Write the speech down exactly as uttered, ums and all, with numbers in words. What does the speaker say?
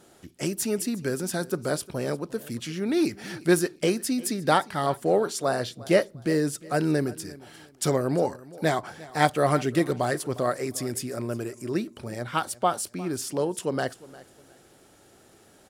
A T and T Business has the best plan with the features you need. Visit att.com forward slash get biz unlimited to learn more. Now, after one hundred gigabytes with our A T and T Unlimited Elite plan, hotspot speed is slow to a max.